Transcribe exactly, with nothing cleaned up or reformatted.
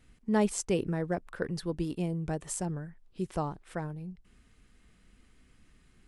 Nice state my rep curtains will be in by the summer, he thought, frowning.